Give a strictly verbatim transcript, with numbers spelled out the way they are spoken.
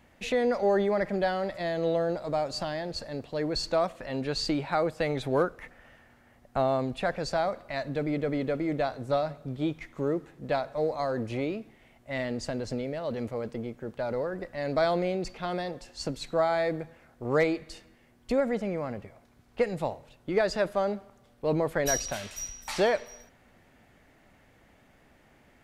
or you want to come down and learn about science and play with stuff and just see how things work, um, check us out at w w w dot the geek group dot org and send us an email at info at the geek group dot org. And by all means, comment, subscribe, rate, do everything you want to do. Get involved. You guys have fun. We'll have more for you next time. See ya.